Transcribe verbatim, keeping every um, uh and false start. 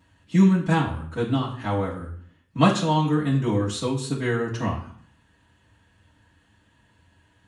Human power could not, however, much longer endure so severe a trial.